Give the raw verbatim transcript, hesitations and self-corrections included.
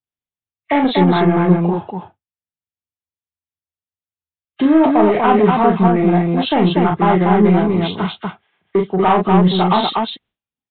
Ensimmäinen luku. Työ oli Adi Hartmanille useimpina päivinä minusta. Pikkukaupungissa asui